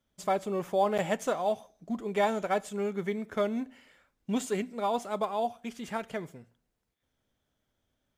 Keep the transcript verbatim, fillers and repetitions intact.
zwei zu null vorne, hätte auch gut und gerne drei zu null gewinnen können, musste hinten raus aber auch richtig hart kämpfen.